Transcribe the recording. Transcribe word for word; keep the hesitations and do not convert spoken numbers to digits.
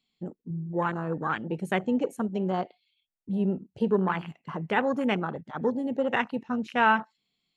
one oh one, because I think it's something that you people might have dabbled in. They might have dabbled in a bit of acupuncture,